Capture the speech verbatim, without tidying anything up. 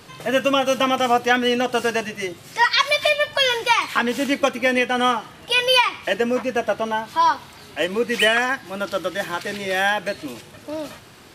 এতে তোমার তো দামাতা ভাতে আমি নত তো দে দিতি তো আপনি পেমেন্ট করলেন কে আমি যদি কত কে নিতা না কে নিয়ে এতে মুদি দাতা তো না হ্যাঁ এই মুদি দে মনে তো দে হাতে নিয়ে বেতনু হুম